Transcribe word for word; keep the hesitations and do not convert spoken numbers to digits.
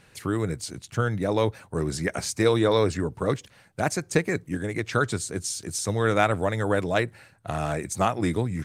through and it's it's turned yellow, or it was a stale yellow as you approached, that's a ticket. You're going to get charged. It's it's it's similar to that of running a red light. Uh, it's not legal. You